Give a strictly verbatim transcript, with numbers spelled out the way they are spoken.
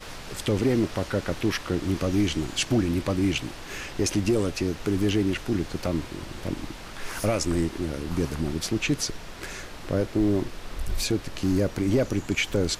В то время, пока катушка неподвижна, шпуля неподвижна. Если делать при движении шпули, то там, там разные беды могут случиться. Поэтому все-таки я, я предпочитаю